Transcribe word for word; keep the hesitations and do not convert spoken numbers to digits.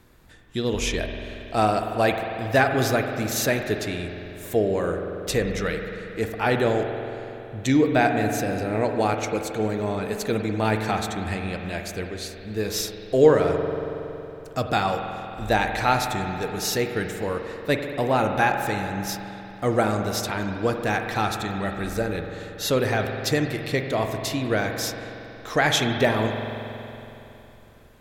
You little shit. Uh, like, that was like the sanctity for Tim Drake. If I don't do what Batman says and I don't watch what's going on, it's going to be my costume hanging up next. There was this aura about that costume that was sacred for, like, a lot of Bat fans around this time, what that costume represented. So to have Tim get kicked off the T-Rex, crashing down